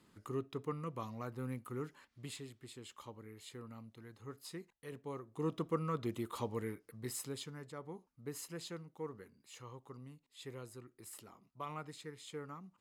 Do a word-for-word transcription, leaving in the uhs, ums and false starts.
গুরুত্বপূর্ণ বাংলা দৈনিকগুলোর বিশেষ বিশেষ খবরের শিরোনাম তুলে ধরছি। এরপর গুরুত্বপূর্ণ দুটি খবরের বিশ্লেষণে যাব। বিশ্লেষণ করবেন সহকর্মী সিরাজুল ইসলাম। বাংলাদেশের শিরোনাম,